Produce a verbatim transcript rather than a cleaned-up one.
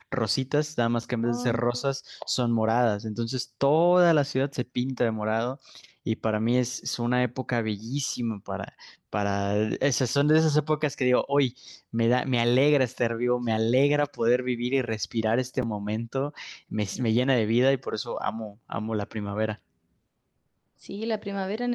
rositas, nada más que en vez de ser Oh, rosas son moradas. Entonces toda la ciudad se pinta de morado y para mí es, es una época bellísima para, para, esas son de esas épocas que digo, hoy me da, me alegra estar vivo, me alegra poder vivir y respirar este momento, me, me llena de vida y por eso amo, amo la primavera. sí, la primavera